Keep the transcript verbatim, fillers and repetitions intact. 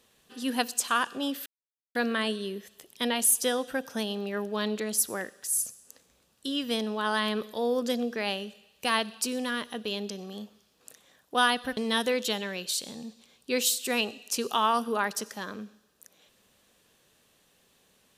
You have taught me from my youth, and I still proclaim your wondrous works. Even while I am old and gray, God, do not abandon me. While I proclaim another generation, your strength to all who are to come.